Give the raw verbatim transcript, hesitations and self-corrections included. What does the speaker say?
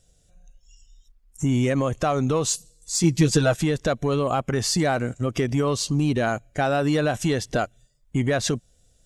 Y hemos estado en dos sitios de la fiesta. Puedo apreciar lo que Dios mira cada día en la fiesta y ve a su